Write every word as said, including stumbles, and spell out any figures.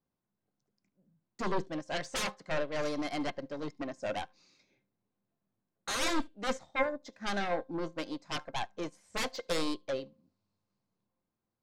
Duluth, Minnesota, or South Dakota, really, and then end up in Duluth, Minnesota. I, this whole Chicano movement you talk about is such a, a